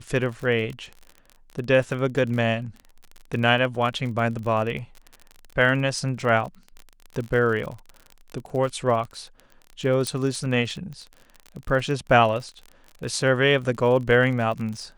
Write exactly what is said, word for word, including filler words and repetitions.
fit of rage, the death of a good man, the night of watching by the body, barrenness and drought, the burial, the quartz rocks, Joe's hallucinations, a precious ballast, a survey of the gold-bearing mountains,